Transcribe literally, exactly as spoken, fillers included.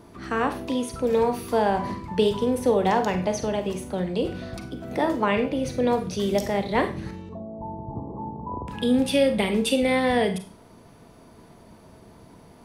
Half tea spoon of baking soda, వంట soda తీసుకోండి. ఇంకా వన్ టీ స్పూన్ ఆఫ్ జీలకర్ర, ఇంచ్ దంచిన